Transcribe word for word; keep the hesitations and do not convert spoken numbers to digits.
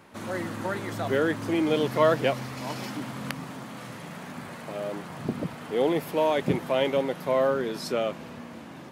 Or are you recording yourself? Very clean little car, yep. Um, the only flaw I can find on the car is uh,